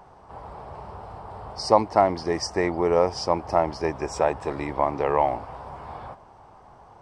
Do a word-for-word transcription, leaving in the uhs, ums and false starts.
Sometimes they stay with us, sometimes they decide to leave on their own.